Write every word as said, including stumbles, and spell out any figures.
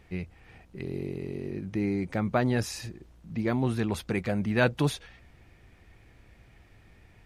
eh, eh, de campañas, digamos, de los precandidatos.